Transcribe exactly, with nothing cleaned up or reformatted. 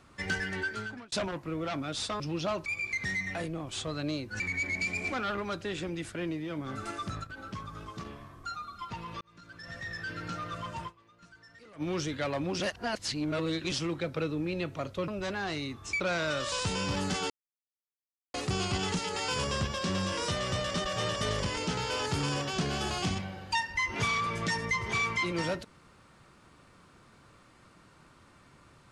Començam el programa, sons vosaltres... Ai, no, so de nit. Bueno, és el mateix en diferent idioma. I la música, la música... Sí, és el que predomina per tot de night. Tres... I nosaltres...